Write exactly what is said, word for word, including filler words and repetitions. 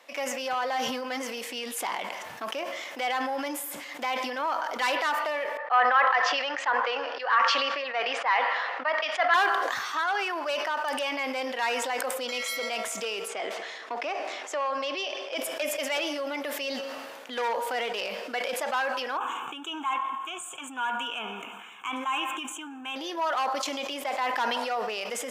Because we all are humans, we feel sad, okay? There are moments that, you know, right after or not achieving something, you actually feel very sad. But it's about how you wake up again and then rise like a phoenix the next day itself, okay? So maybe it's, it's, it's very human to feel low for a day. But it's about, you know, thinking that this is not the end. And life gives you many more opportunities that are coming your way. This is